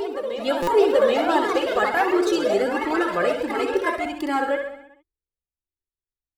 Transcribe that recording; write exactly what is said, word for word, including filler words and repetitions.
எவ்வாறு இந்த மேம்பாலத்தை பட்டாம்பூச்சியின் இறகு போல வளைத்து வளைத்து கட்டியிருக்கிறார்கள்?